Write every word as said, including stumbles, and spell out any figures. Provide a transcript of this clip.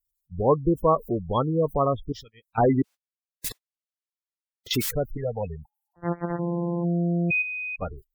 বড়ডোপা ও বানিয়াপাড়া স্টেশনে আয়োজিত শিক্ষার্থীরা বলেন পারে।